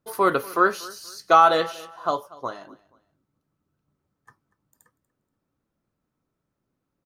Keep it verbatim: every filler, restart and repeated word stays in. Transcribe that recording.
for the first Scottish health plan.